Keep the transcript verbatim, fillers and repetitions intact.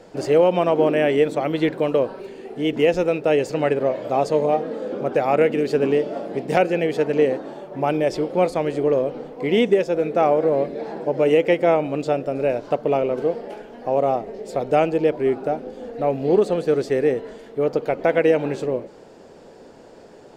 ಒಂದು ಸೇವಾ ಮನೋಭಾವನೆಯ ಏನು ಸ್ವಾಮೀಜಿ ಇಟ್ಕೊಂಡು ಈ ದೇಶದಂತ ಹೆಸರು ಮಾಡಿದ್ರು ದಾಸೋಹ ಮತ್ತು ಆರೋಗ್ಯದ ವಿಷಯದಲ್ಲಿ, ವಿದ್ಯಾರ್ಜನೆ ವಿಷಯದಲ್ಲಿ ಮಾನ್ಯ ಶಿವಕುಮಾರ ಸ್ವಾಮೀಜಿಗಳು ಇಡೀ ದೇಶದಂತ ಅವರು ಒಬ್ಬ ಏಕೈಕ ಮನುಷ್ಯ ಅಂತಂದರೆ ತಪ್ಪಲಾಗಲಾರದು. ಅವರ ಶ್ರದ್ಧಾಂಜಲಿಯ ಪ್ರಯುಕ್ತ ನಾವು ಮೂರು ಸಂಸ್ಥೆಯವರು ಸೇರಿ ಇವತ್ತು ಕಟ್ಟಕಡೆಯ ಮನುಷ್ಯರು